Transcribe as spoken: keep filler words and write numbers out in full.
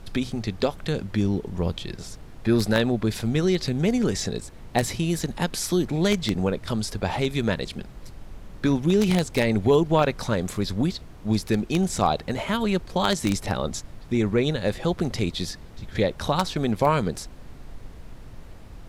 speaking to Doctor Bill Rogers. Bill's name will be familiar to many listeners as he is an absolute legend when it comes to behaviour management. Bill really has gained worldwide acclaim for his wit, wisdom, insight, and how he applies these talents to the arena of helping teachers to create classroom environments